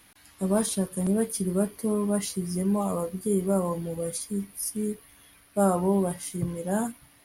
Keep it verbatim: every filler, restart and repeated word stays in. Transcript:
abashakanye bakiri bato bashizemo ababyeyi babo mu bashyitsi babo bashimira